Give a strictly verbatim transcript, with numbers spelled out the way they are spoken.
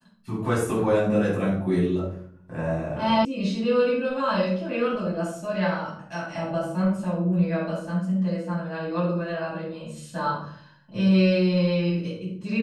Su questo puoi andare tranquilla. Eh, Eh, sì, ci devo riprovare perché io mi ricordo che la storia eh, è abbastanza unica, abbastanza interessante, me la ricordo qual era la premessa. E, e ti